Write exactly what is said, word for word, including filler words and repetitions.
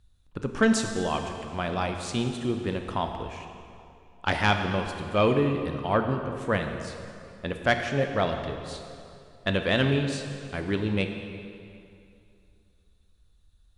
But the principal object of my life seems to have been accomplished. I have the most devoted and ardent of friends, and affectionate relatives, and of enemies I really make